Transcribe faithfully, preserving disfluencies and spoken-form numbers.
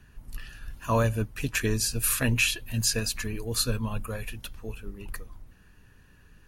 However, Pitres of French ancestry also migrated to Puerto Rico.